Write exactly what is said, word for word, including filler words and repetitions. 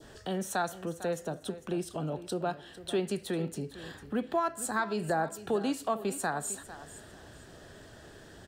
End S A R S protest that took place on October twenty twenty. Reports have it that police officers